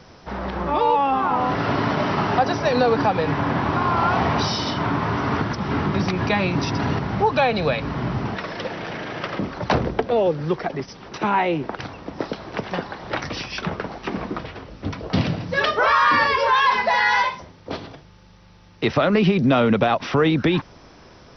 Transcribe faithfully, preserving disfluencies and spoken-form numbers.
Oh. I just let him know we're coming. Shh. He's engaged. We'll go anyway. Oh, look at this tie. Surprise, Rocket! If only he'd known about free beef.